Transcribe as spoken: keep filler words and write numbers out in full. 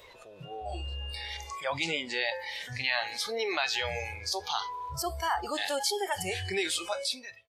보고 여기는 이제 그냥 손님 맞이용 소파. 소파? 이것도 네. 침대 같아? 근데 이거 소파 침대 돼.